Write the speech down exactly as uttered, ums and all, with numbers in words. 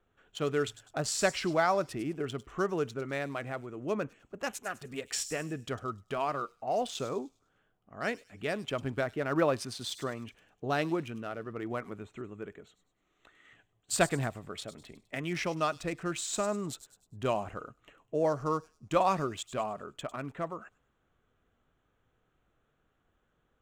So there's a sexuality, there's a privilege that a man might have with a woman, but that's not to be extended to her daughter also. All right, again, jumping back in, I realize this is strange language and not everybody went with this through Leviticus. Second half of verse seventeen, and you shall not take her son's daughter or her daughter's daughter to uncover